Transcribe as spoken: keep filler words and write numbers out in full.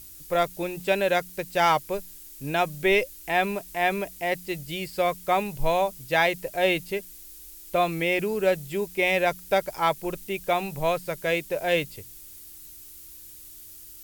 प्रकुञ्चन रक्तचाप नब्बे M M H G सँ कम भऽ जाइत अछि तऽ मेरुरज्जुकेँ रक्तक आपूर्ति कम भऽ सकैत अछि।